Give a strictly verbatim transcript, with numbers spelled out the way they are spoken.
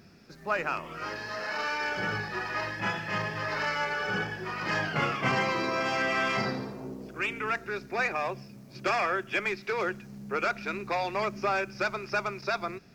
Playhouse. Screen Directors Playhouse. Star Jimmy Stewart. Production call Northside seven seven seven.